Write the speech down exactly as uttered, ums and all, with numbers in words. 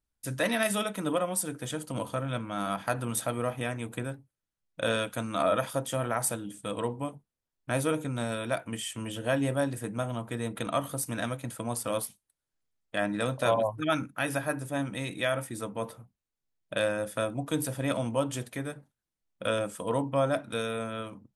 صدقني انا عايز اقول لك ان بره مصر اكتشفت مؤخرا لما حد من اصحابي راح يعني وكده. آه، كان راح خد شهر العسل في اوروبا. انا عايز اقول لك ان آه، لا مش مش غاليه بقى اللي في دماغنا وكده، يمكن ارخص من اماكن في مصر اصلا. يعني لو انت بس اه طبعا عايزه حد فاهم ايه يعرف يظبطها. آه، فممكن سفريه اون بادجت كده. آه، في اوروبا لا ده